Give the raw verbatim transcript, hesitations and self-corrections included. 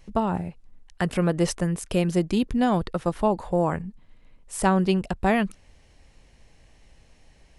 by, and from a distance came the deep note of a foghorn, sounding apparently